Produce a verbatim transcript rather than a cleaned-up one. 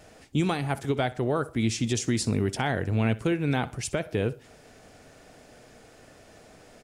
You might have to go back to work because she just recently retired. And when I put it in that perspective,